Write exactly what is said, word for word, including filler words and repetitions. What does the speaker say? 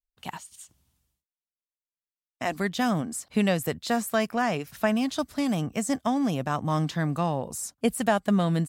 podcasts. Edward Jones, who knows that just like life, financial planning isn't only about long-term goals. It's about the moments